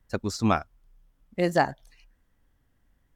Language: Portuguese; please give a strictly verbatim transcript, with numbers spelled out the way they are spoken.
se acostumar. Exato.